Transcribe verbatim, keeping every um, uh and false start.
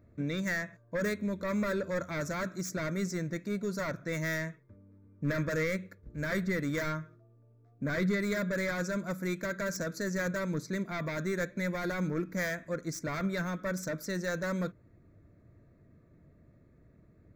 सुन्नी हैं और एक मुकम्मल और आज़ाद इस्लामी ज़िंदगी गुजारते हैं। नंबर एक, नाइजीरिया। नाइजीरिया बरे-आज़म अफ्रीका का सबसे ज़्यादा मुस्लिम आबादी रखने वाला मुल्क है और इस्लाम यहाँ पर सबसे ज़्यादा